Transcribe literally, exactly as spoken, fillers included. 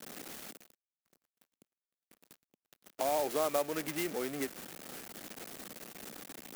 Aa o zaman ben bunu gideyim oyunu get.